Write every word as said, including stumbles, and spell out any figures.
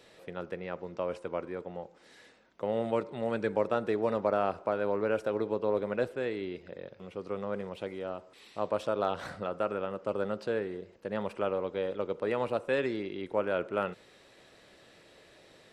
Al final tenía apuntado este partido como, como un, un momento importante y bueno para, para devolver a este grupo todo lo que merece y eh, nosotros no venimos aquí a, a pasar la, la tarde, la tarde-noche y teníamos claro lo que, lo que podíamos hacer y, y cuál era el plan.